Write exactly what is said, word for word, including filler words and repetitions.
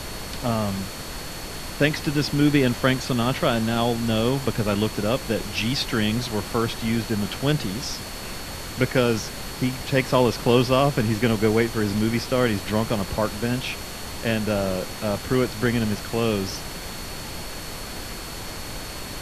Um, thanks to this movie and Frank Sinatra, I now know, because I looked it up, that G strings were first used in the twenties, because he takes all his clothes off and he's going to go wait for his movie star, and he's drunk on a park bench, and uh, uh, Pruitt's bringing him his clothes.